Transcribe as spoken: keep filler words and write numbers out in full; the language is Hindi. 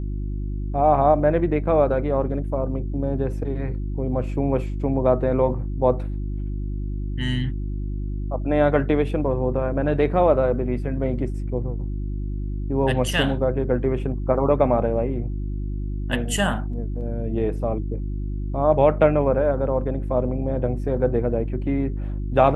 हाँ हाँ, मैंने भी देखा हुआ था कि ऑर्गेनिक फार्मिंग में जैसे कोई मशरूम वशरूम उगाते हैं लोग बहुत। हम्म। अपने यहाँ कल्टीवेशन बहुत होता है, मैंने देखा हुआ था अभी रिसेंट में ही किसी को तो, कि वो अच्छा। मशरूम उगा के कल्टीवेशन करोड़ों कमा रहे हैं भाई। अच्छा। ये ये साल के। हाँ बहुत टर्नओवर है अगर ऑर्गेनिक फार्मिंग में ढंग से अगर देखा जाए, क्योंकि ज़्यादा